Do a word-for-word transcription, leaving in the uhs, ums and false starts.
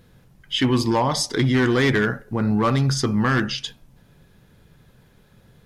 She was lost a year later when running submerged.